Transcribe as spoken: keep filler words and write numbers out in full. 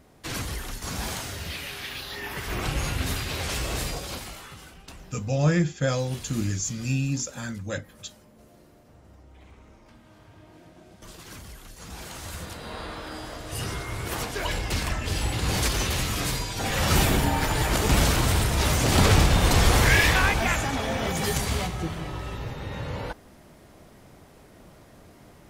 The boy fell to his knees and wept.